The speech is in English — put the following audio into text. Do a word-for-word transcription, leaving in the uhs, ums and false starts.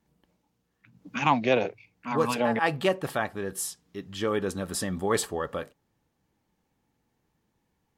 I don't get it. I really don't get I, I get the fact that it's it, Joey doesn't have the same voice for it, but